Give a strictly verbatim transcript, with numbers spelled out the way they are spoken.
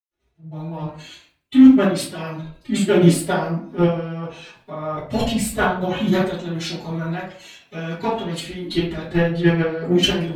Türkmenisztán, Üzbegisztán, Pakisztánban hihetetlenül sokan mennek. Kaptam egy fényképet egy újságíró